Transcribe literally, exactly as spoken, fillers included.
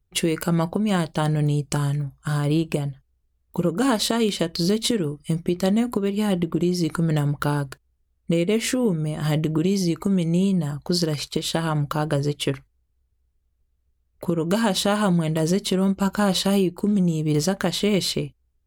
kicweka makumi ataano n'itaano ahari igana. Kuruga aha shaaha ishatu z'ekiro empita n'ekuba eri aha digurizi ikumi na mukaaga, reero eshuume aha digurizi ikumi n'ina kuzirahika eshaaha mukaaga z'ekiro. Kuruga aha shaaha mwenda z'ekiro mpaka aha shaaha ikumi n'ibiri z'akasheeshe